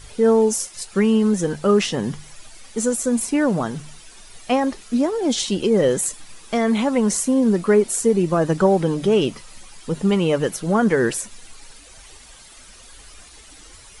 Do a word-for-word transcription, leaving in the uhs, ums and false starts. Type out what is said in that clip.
hills, streams, and ocean, is a sincere one. And young as she is, and having seen the great city by the Golden Gate, with many of its wonders,